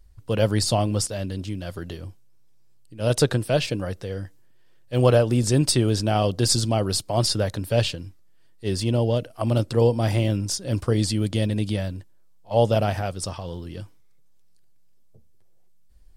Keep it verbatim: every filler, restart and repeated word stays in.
but every song must end and you never do. You know, that's a confession right there. And what that leads into is now this is my response to that confession is, you know what? I'm going to throw up my hands and praise you again and again. All that I have is a hallelujah.